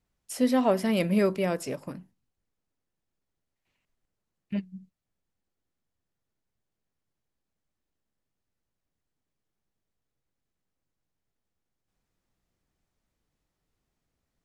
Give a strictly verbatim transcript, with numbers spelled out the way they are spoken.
其实好像也没有必要结婚。嗯，